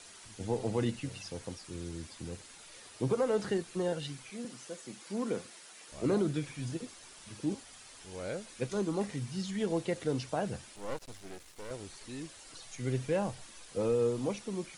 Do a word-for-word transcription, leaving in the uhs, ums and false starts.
On voit, on voit les cubes qui sont en train de se, de se mettre. Donc on a notre énergie cube, ça c'est cool. Voilà. On a nos deux fusées, du coup. Ouais. Maintenant il nous manque les dix-huit roquettes launchpad. Ouais, ça je vais les faire aussi. Si tu veux les faire, euh, moi je peux m'occuper